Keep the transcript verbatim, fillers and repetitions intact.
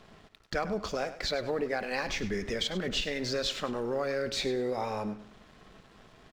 double click, because I've already got an attribute there. So I'm going to change this from Arroyo to um,